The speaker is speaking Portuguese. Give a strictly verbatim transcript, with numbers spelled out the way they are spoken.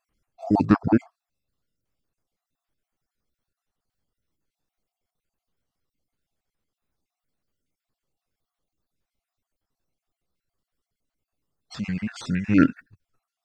depois sim, sim,